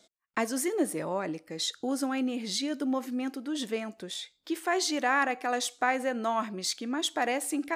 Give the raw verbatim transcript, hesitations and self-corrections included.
As usinas eólicas usam a energia do movimento dos ventos, que faz girar aquelas pás enormes que mais parecem